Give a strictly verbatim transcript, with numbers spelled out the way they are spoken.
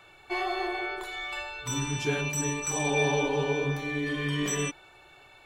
You gently call me.